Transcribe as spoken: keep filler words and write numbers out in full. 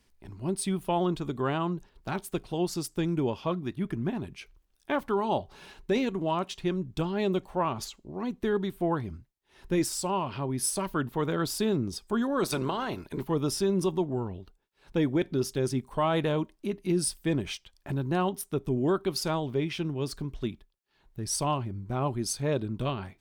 And once you fall into the ground, that's the closest thing to a hug that you can manage. After all, they had watched him die on the cross right there before him. They saw how he suffered for their sins, for yours and mine, and for the sins of the world. They witnessed as he cried out, "It is finished," and announced that the work of salvation was complete. They saw him bow his head and die.